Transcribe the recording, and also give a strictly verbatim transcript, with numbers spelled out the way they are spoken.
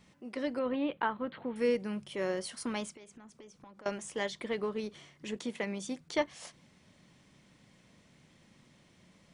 Grégory a retrouvé donc euh, sur son MySpace, myspace.com slash Grégory, je kiffe la musique.